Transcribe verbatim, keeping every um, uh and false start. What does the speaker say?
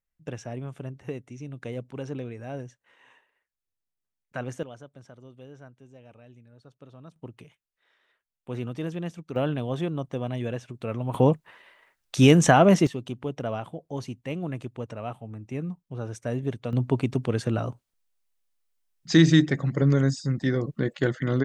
empresario enfrente de ti, sino que haya puras celebridades. Tal vez te lo vas a pensar dos veces antes de agarrar el dinero de esas personas porque, pues si no tienes bien estructurado el negocio, no te van a ayudar a estructurarlo mejor. ¿Quién sabe si su equipo de trabajo o si tengo un equipo de trabajo? ¿Me entiendo? O sea, se está desvirtuando un poquito por ese lado. Sí, sí, te comprendo en ese sentido, de que al final